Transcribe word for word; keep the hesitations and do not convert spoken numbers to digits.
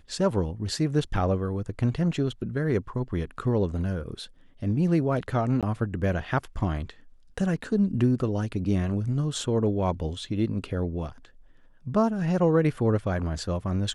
Several received this palaver with a contemptuous but very appropriate curl of the nose, and Mealy White Cotton offered to bet a half pint that I couldn't do the like again with no sort of wobbles, he didn't care what. But I had already fortified myself on this